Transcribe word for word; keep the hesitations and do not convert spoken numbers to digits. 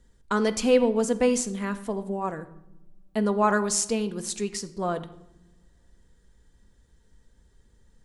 On the table was a basin half full of water, and the water was stained with streaks of blood.